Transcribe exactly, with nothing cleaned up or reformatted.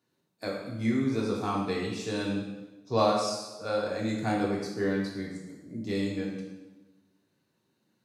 uh, use as a foundation, plus uh, any kind of experience we've gained. And